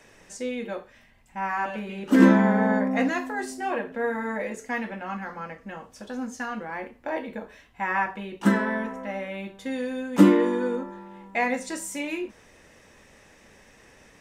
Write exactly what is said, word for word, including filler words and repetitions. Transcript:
So you go, happy birthday, and that first note of burr is kind of a non-harmonic note, so it doesn't sound right, but you go, happy birthday to you, and it's just C.